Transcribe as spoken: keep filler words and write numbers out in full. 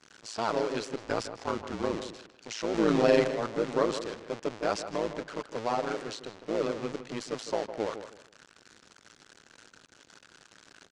The saddle is the best part to roast. The shoulder and leg are good roasted, but the best mode to cook the latter is to boil it with a piece of salt pork.